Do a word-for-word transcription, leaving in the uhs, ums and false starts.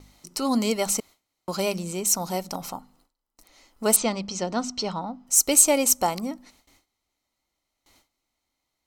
tourner vers ses pour réaliser son rêve d'enfant. Voici un épisode inspirant, spécial Espagne,